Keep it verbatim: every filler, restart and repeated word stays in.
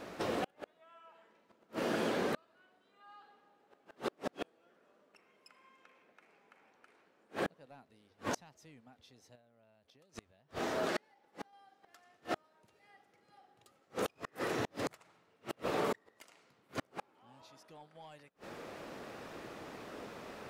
Look at that, the tattoo matches her uh, jersey there. And she's gone wide.